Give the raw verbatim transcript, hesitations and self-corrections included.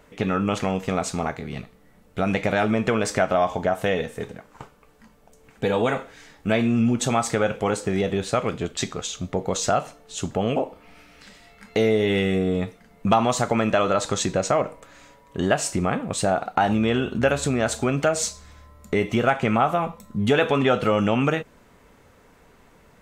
que no nos lo anuncien la semana que viene. En plan de que realmente aún les queda trabajo que hacer, etcétera. Pero bueno, no hay mucho más que ver por este diario de desarrollo, chicos. Un poco sad, supongo. Eh, vamos a comentar otras cositas ahora. Lástima, ¿eh? O sea, a nivel de resumidas cuentas, eh, Tierra Quemada, yo le pondría otro nombre.